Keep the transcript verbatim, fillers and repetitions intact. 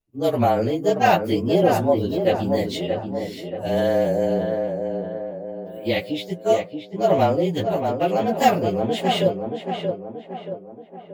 normalnej debaty, nie rozmowy w gabinecie, e, jakiejś tylko normalnej debaty parlamentarnej. No myśmy się, no myśmy się, no myśmy się, no myśmy się